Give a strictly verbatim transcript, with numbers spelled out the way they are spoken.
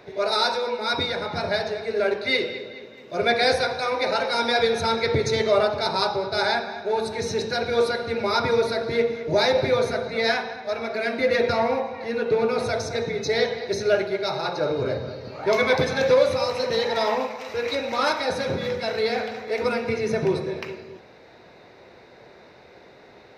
और आज वो माँ भी यहाँ पर है जिनकी लड़की, और मैं कह सकता हूँ कि हर कामयाब इंसान के पीछे एक औरत का हाथ होता है। वो उसकी सिस्टर भी हो सकती, माँ भी हो सकती, वाइफ भी हो सकती है, और मैं गारंटी देता हूँ कि इन दोनों शख्स के पीछे इस लड़की का हाथ जरूर है, क्योंकि मैं पिछले दो साल से देख रहा हूँ तो इनकी माँ कैसे फील कर रही है। एक बार आंटी जी से पूछते हैं।